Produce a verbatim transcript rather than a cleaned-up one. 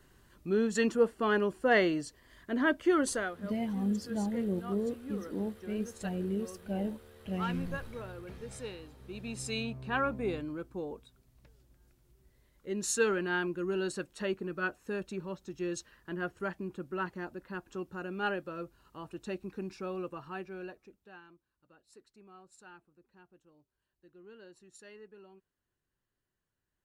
moves into a final phase, and how Curaçao helped the Houndsdown logo is off-face stylish curved triangle. I'm Yvette Rowe, and this is B B C Caribbean Report. In Suriname, guerrillas have taken about thirty hostages and have threatened to black out the capital Paramaribo after taking control of a hydroelectric dam about sixty miles south of the capital. The guerrillas, who say they belong